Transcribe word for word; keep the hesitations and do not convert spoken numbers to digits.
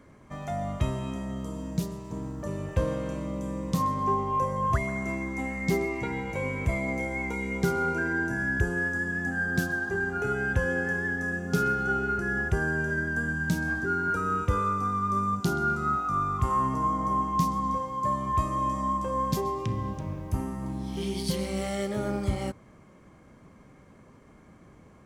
이제는